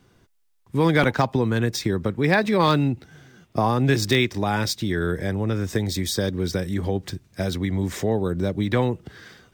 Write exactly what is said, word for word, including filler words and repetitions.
We've only got a couple of minutes here, but we had you on on this date last year, and one of the things you said was that you hoped, as we move forward, that we don't